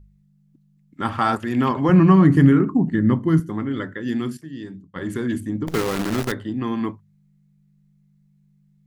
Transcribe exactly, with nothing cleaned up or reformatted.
Ajá, sí, no, bueno, no, en general como que no puedes tomar en la calle, no sé si en tu país es distinto, pero al menos aquí no, no.